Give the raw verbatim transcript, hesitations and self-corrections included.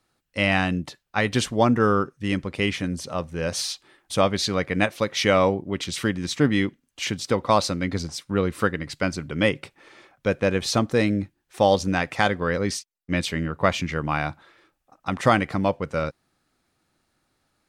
And I just wonder the implications of this. So obviously like a Netflix show, which is free to distribute, should still cost something because it's really freaking expensive to make. But that if something falls in that category, at least I'm answering your question, Jeremiah, I'm trying to come up with a